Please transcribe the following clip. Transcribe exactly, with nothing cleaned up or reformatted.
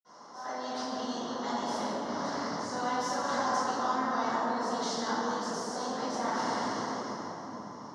and you can be anything. So I'm so proud to be honored by an organization that believes the same exact thing.